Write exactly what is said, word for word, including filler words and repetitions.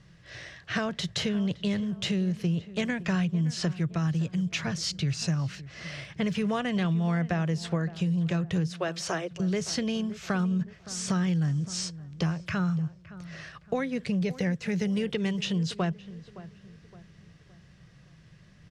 how to tune into the inner guidance of your body and trust yourself. And if you want to know more about his work, you can go to his website, listening from silence dot com. Or you can get there through the New Dimensions web